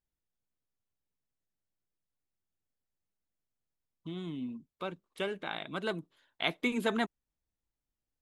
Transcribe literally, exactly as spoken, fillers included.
हम्म पर चलता है मतलब, एक्टिंग सबने